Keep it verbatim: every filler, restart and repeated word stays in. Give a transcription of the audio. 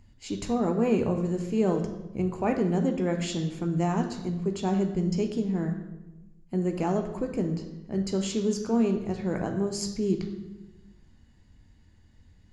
She tore away over the field in quite another direction from that in which I had been taking her, and the gallop quickened until she was going at her utmost speed.